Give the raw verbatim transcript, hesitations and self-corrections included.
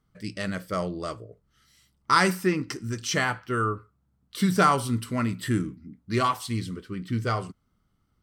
the N F L level. I think the chapter two thousand twenty-two, the offseason between two thousand